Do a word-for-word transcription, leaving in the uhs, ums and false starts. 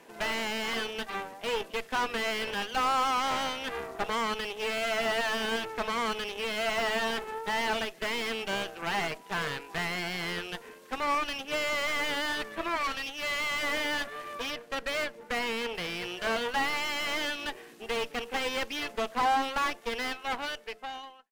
van, ain't you coming along? Come on in here, come on in here, Alexander's ragtime band. Come on in here, come on in here, it's the best band in the land. They can play a bugle call like you never heard before.